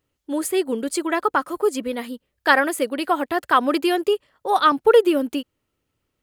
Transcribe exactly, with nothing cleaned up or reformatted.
ମୁଁ ସେଇ ଗୁଣ୍ଡୁଚିଗୁଡ଼ାକ ପାଖକୁ ଯିବି ନାହିଁ, କାରଣ ସେଗୁଡ଼ିକ ହଠାତ୍ କାମୁଡ଼ିଦିଅନ୍ତି ଓ ଆମ୍ପୁଡ଼ିଦିଅନ୍ତି ।